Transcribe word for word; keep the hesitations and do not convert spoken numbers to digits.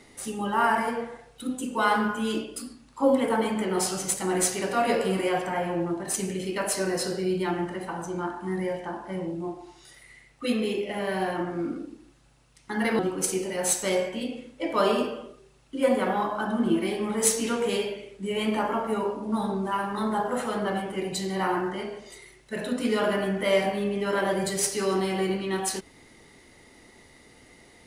stimolare tutti quanti, completamente il nostro sistema respiratorio, che in realtà è uno. Per semplificazione adesso dividiamo in tre fasi, ma in realtà è uno. Quindi ehm, andremo di questi tre aspetti e poi li andiamo ad unire in un respiro che diventa proprio un'onda, un'onda profondamente rigenerante per tutti gli organi interni, migliora la digestione, l'eliminazione